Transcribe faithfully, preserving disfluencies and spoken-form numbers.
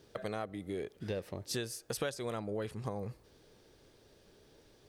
and I'll be good. Definitely. Just especially when I'm away from home.